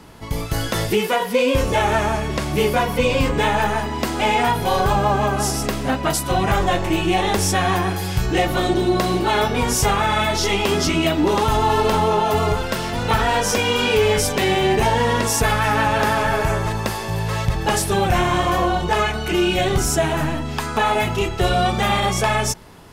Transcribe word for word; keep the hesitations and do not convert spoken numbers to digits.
Viva a vida, viva a vida, é a voz da Pastoral da Criança, levando uma mensagem de amor, paz e esperança. Pastoral da Criança, para que todas as